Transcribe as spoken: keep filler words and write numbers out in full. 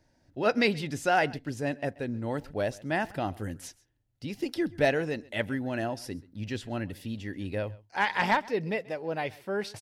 What made you decide to present at the Northwest Math Conference? Do you think you're better than everyone else and you just wanted to feed your ego? I, I have to admit that when I first